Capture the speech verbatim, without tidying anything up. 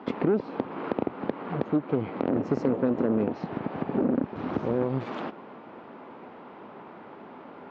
Cruz. Así que así se encuentra, amigos. Oh.